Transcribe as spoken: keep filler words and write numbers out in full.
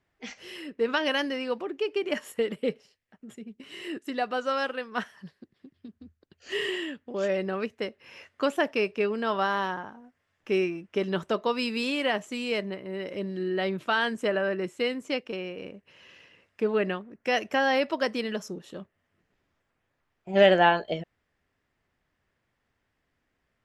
De más grande digo: "¿Por qué quería ser ella?". Sí, si la pasaba re mal. Bueno, ¿viste? Cosas que que uno va que que nos tocó vivir así en en en la infancia, la adolescencia, que que bueno, ca cada época tiene lo suyo. Es verdad, es